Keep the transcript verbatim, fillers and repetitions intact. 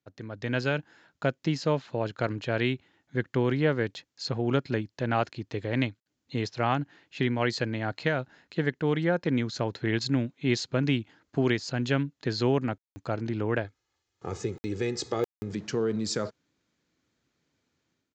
ਅਤੇ ਮੱਦੇਨਜ਼ਰ ਇਕੱਤੀ ਸੌ ਫੌਜ ਕਰਮਚਾਰੀ ਵਿਕਟੋਰੀਆ ਵਿੱਚ ਸਹੂਲਤ ਲਈ ਤੈਨਾਤ ਕੀਤੇ ਗਏ ਨੇ। ਇਸ ਦੌਰਾਨ ਸ਼੍ਰੀ ਮੌਰਿਸਨ ਨੇ ਆਖਿਆ ਕਿ ਵਿਕਟੋਰੀਆ ਅਤੇ ਨਿਊ ਸਾਊਥ ਵੇਲਜ਼ ਨੂੰ ਇਸ ਸੰਬੰਧੀ ਪੂਰੇ ਸੰਜਮ ਅਤੇ ਜ਼ੋਰ ਨਾਲ ਕੰਮ ਕਰਨ ਦੀ ਲੋੜ ਹੈ।